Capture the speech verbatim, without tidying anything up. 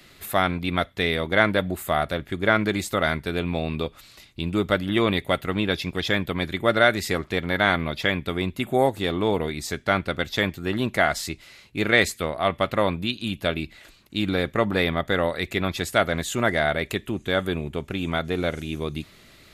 Fan di Matteo, grande abbuffata, il più grande ristorante del mondo. In due padiglioni e quattromilacinquecento metri quadrati si alterneranno centoventi cuochi, a loro il settanta per cento degli incassi, il resto al patron di Italy. Il problema però è che non c'è stata nessuna gara e che tutto è avvenuto prima dell'arrivo di